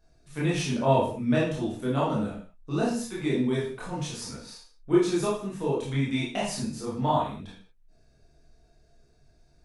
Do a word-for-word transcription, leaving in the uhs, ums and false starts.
Definition of mental phenomena. Let us begin with consciousness, which is often thought to be the essence of mind.